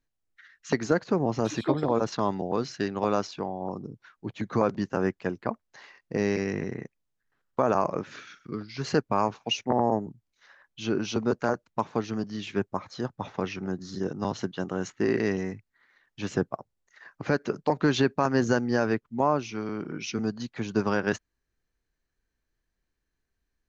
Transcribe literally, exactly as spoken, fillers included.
C'est exactement ça. C'est comme une relation amoureuse. C'est une relation de- où tu cohabites avec quelqu'un. Et voilà, euh, je sais pas. Franchement, je, je me tâte. Parfois, je me dis, je vais partir. Parfois, je me dis, euh, non, c'est bien de rester. Et je sais pas. En fait, tant que j'ai pas mes amis avec moi, je, je me dis que je devrais rester.